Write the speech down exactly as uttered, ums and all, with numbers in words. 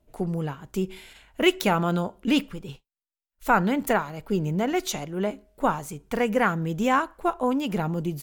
cumulati richiamano liquidi. Fanno entrare quindi nelle cellule quasi tre grammi di acqua ogni grammo di